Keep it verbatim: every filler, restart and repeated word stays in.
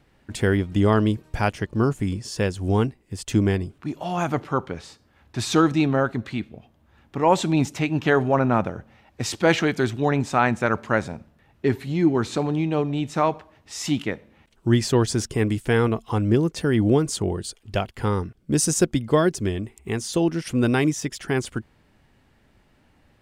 Secretary of the Army, Patrick Murphy, says one is too many. We all have a purpose to serve the American people, but it also means taking care of one another, especially if there's warning signs that are present. If you or someone you know needs help, seek it. Resources can be found on military one source dot com. Mississippi Guardsmen and soldiers from the ninety-sixth Transport